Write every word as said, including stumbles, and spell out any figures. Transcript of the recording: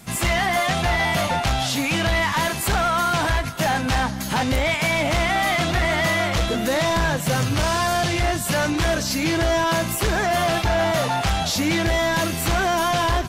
شیر ارتاحتنا هنیمه ده زمر یه زمر شیر ارتاح شیر ارتاح